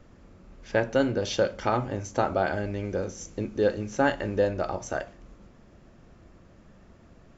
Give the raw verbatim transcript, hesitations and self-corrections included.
fasten the shirt cuff and start by ironing the, in, the inside and then the outside.